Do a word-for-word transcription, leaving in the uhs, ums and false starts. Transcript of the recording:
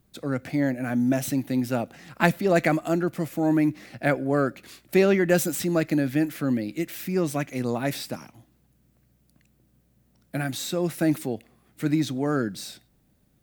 or a parent and I'm messing things up. I feel like I'm underperforming at work. Failure doesn't seem like an event for me. It feels like a lifestyle. And I'm so thankful for these words